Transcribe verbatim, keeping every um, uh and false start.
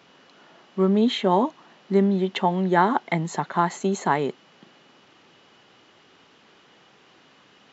Runme Shaw Lim Yi Yong Charles and Sarkasi Said